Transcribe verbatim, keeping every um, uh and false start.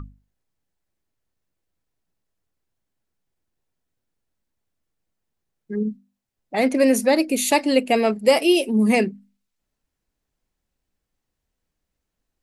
مم. يعني انت بالنسبة لك الشكل كمبدئي مهم.